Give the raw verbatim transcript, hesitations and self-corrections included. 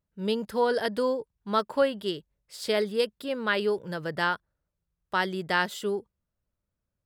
ꯃꯤꯡꯊꯣꯜ ꯑꯗꯨ ꯃꯈꯣꯏꯒꯤ ꯁꯦꯜꯌꯦꯛꯀꯤ ꯃꯥꯢꯌꯣꯛꯅꯕꯗ ꯄꯥꯂꯤꯗꯥꯁꯨ